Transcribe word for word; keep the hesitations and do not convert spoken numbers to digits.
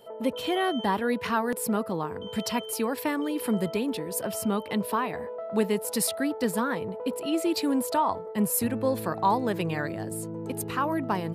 The Kidde battery-powered smoke alarm protects your family from the dangers of smoke and fire. With its discreet design, it's easy to install and suitable for all living areas. It's powered by a